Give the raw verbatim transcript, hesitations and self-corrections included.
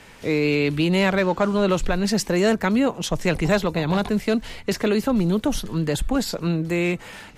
Eh, viene a revocar uno de los planes estrella del cambio social. Quizás lo que llamó la atención es que lo hizo minutos después de